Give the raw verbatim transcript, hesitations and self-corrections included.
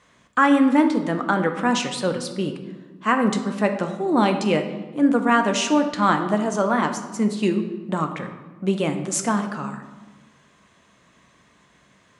I invented them under pressure, so to speak, having to perfect the whole idea in the rather short time that has elapsed since you, Doctor, began the Sky Car.